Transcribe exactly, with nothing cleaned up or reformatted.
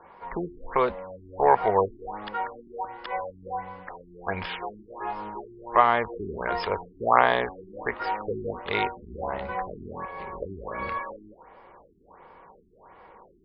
two foot four horse and five females. So five, six, seven, eight, nine, ten, eleven.